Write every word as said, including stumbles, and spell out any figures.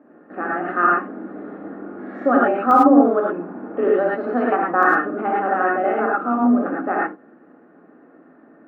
นะคะส่วนในข้อมูลหรือเงินชดเชยต่างๆคุณแพรวาจะได้รับข้อมูลหลังจาก